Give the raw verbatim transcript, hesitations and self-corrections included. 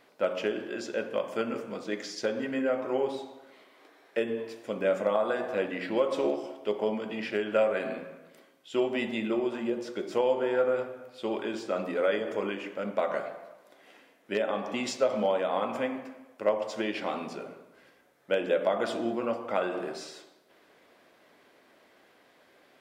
Das Schild ist etwa fünf mal sechs Zentimeter groß. Und von der Fralet hält die Schuhe hoch, da kommen die Schilder rein. So wie die Lose jetzt gezogen wäre, so ist dann die Reihenfolge beim Backen. Wer am Dienstagmorgen anfängt, braucht zwei Schanze, weil der Backesofen noch kalt ist.